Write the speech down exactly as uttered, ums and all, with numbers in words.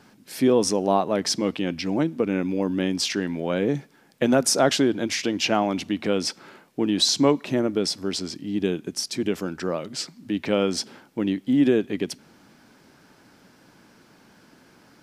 feels a lot like smoking a joint, but in a more mainstream way. And that's actually an interesting challenge because when you smoke cannabis versus eat it, it's two different drugs. Because when you eat it, it gets